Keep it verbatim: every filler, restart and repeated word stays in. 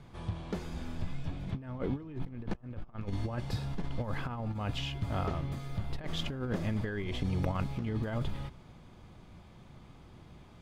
Now it really is going to depend upon what or how much um, texture and variation you want in your grout.